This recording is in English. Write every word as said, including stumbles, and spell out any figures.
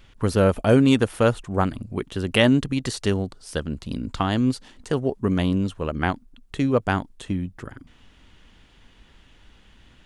Preserve only the first running, which is again to be distilled seventeen times, till what remains will amount to about two drachms.